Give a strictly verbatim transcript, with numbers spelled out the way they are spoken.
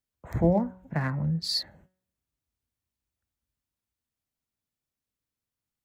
four rounds.